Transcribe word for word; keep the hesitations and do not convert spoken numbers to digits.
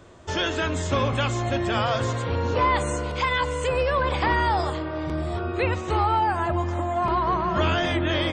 And so dust to dust. Yes, and I'll see you in hell before I will crawl. Riding